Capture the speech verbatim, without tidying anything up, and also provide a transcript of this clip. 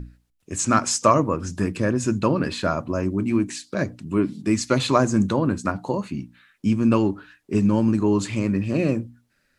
It's not Starbucks, dickhead. It's a donut shop. Like, what do you expect? We're, they specialize in donuts, not coffee. Even though it normally goes hand in hand,